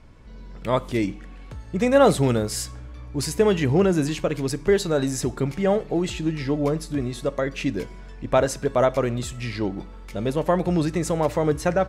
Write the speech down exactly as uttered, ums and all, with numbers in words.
Ok. Entendendo as runas. O sistema de runas existe para que você personalize seu campeão ou estilo de jogo antes do início da partida, e para se preparar para o início de jogo. Da mesma forma como os itens são uma forma de se adaptar